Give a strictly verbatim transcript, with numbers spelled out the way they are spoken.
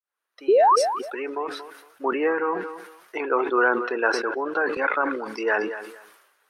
tías y primos murieron en los durante la Segunda Guerra Mundial.